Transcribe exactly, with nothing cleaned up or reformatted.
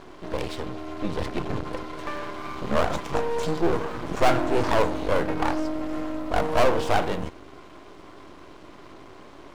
北生比较基本的。我听过 Frankie Howard 的吧，把 all of a sudden